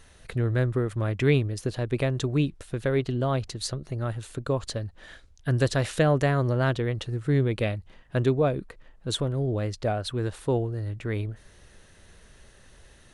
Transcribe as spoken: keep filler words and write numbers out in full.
I can remember of my dream is that I began to weep for very delight of something I have forgotten, and that I fell down the ladder into the room again, and awoke, as one always does with a fall in a dream.